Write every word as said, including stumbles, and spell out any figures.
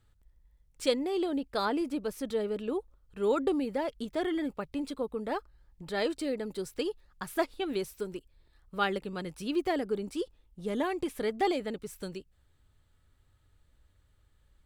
చెన్నైలోని college bus డ్రైవర్లు road మీద ఇతరులని పట్టించుకోకుండా డ్రైవ్ చెయ్యడం చూస్తే అసహ్యం వేస్తుంది. వాళ్ళకి మన జీవితాల గురించి ఎలాంటి శ్రద్ధ లేదనిపిస్తుంది.